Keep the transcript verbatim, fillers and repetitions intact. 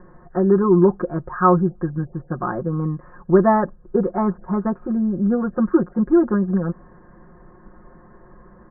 a little look at how his business is surviving and whether it has, has actually yielded some fruits. Imperial joins me on